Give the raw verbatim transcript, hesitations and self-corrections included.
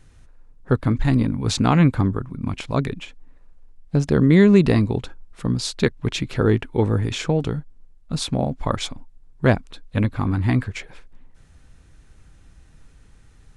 Her companion was not encumbered with much luggage, as there merely dangled from a stick which he carried over his shoulder a small parcel, wrapped in a common handkerchief.